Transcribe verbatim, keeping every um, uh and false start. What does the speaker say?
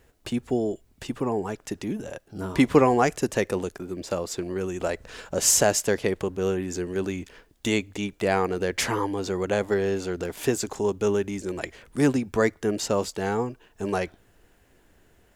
people people don't like to do that. No. People don't like to take a look at themselves and really like assess their capabilities and really dig deep down of their traumas or whatever it is, or their physical abilities, and like really break themselves down and like